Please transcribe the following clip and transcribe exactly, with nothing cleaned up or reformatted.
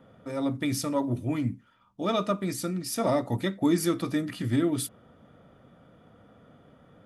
ela pensando algo ruim, ou ela tá pensando em, sei lá, qualquer coisa e eu tô tendo que ver os